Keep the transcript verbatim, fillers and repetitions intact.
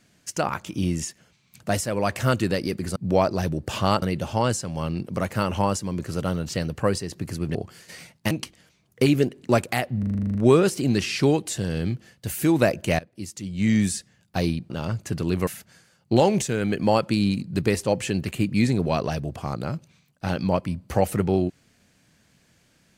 stuck is they say, well, I can't do that yet because I'm a white label partner. I need to hire someone, but I can't hire someone because I don't understand the process because we've never. And even like at worst in the short term, to fill that gap is to use a partner to deliver. Long term, it might be the best option to keep using a white label partner. Uh, it might be profitable.